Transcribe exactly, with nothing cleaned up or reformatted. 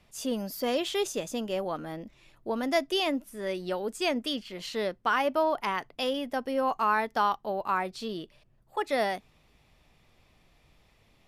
请随时写信给我们。我们的电子邮件地址是 bible at a w r dot org， 或者